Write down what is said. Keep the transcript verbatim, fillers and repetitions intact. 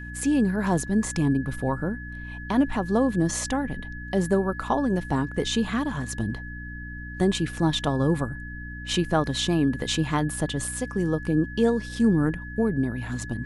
Seeing her husband standing before her, Anna Pavlovna started, as though recalling the fact that she had a husband. Then she flushed all over. She felt ashamed that she had such a sickly-looking, ill-humored, ordinary husband.